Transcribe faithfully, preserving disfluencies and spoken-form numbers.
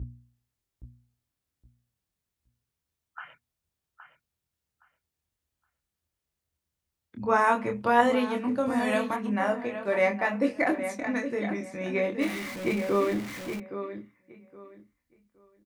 Guau, qué padre. Yo Guau, qué nunca me hubiera padre. Yo nunca me imaginado que hubiera Corea imaginado cante que Corea canciones cante de Luis canciones Miguel. de Luis Qué Miguel. cool. Qué cool, qué cool, qué cool.